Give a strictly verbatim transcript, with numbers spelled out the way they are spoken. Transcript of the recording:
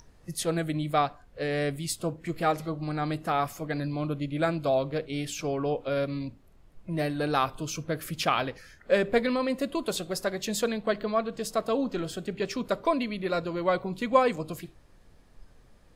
edizione veniva eh, visto più che altro come una metafora nel mondo di Dylan Dog e solo um, nel lato superficiale. Eh, per il momento è tutto. Se questa recensione in qualche modo ti è stata utile o se ti è piaciuta, condividila dove vuoi con chi vuoi, voto finale.